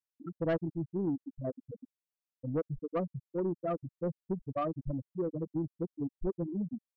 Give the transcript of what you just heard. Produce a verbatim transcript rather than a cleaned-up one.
Not that I can conceive, replied the king. And what with the rush of forty thousand fresh troops of ours upon the field, that it seems quickly, quick and easy.